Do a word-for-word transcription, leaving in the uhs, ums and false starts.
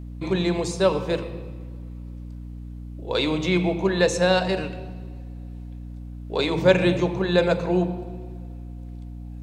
كل مستغفر ويجيب كل سائر ويفرج كل مكروب